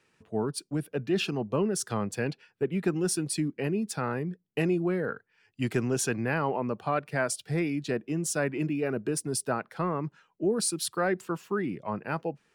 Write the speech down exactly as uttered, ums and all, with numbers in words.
reports with additional bonus content that you can listen to anytime, anywhere. You can listen now on the podcast page at inside indiana business dot com or subscribe for free on Apple